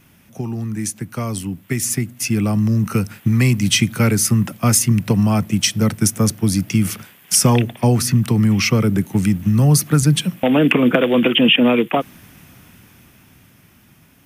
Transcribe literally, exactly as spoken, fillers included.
Acolo unde este cazul, pe secție, la muncă, medicii care sunt asimptomatici, dar testați pozitiv sau au simptome ușoare de covid nouăsprezece? În momentul în care vom trece în scenariul patru,